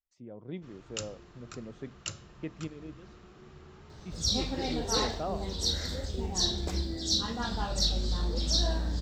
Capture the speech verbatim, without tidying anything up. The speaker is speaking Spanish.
Sí, horrible, o sea, como que no sé qué tienen ellas. Y si siempre les estaba.